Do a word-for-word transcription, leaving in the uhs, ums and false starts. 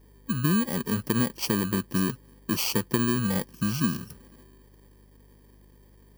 Being an internet celebrity is certainly not easy.